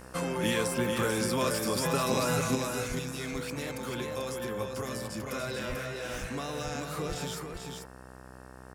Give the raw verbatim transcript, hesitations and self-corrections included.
Если производство встало, заменимых нет, коли острый вопрос в деталях. Малая, хочешь, хочешь